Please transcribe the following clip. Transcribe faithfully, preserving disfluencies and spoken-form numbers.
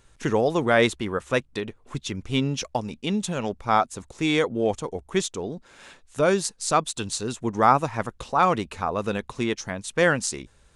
Should all the rays be reflected which impinge on the internal parts of clear water or crystal, those substances would rather have a cloudy colour than a clear transparency.